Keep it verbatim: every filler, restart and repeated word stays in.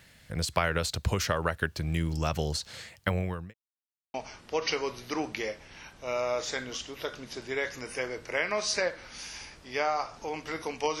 and inspired us to push our record to new levels. And when we're počev od druge uh, seniorske utakmice direktne te ve prenose, ja ovom prilikom pozivam